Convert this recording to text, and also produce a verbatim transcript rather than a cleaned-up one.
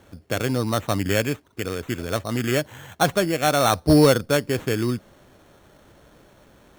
terrenos más familiares, quiero decir, de la familia, hasta llegar a la puerta, que es el último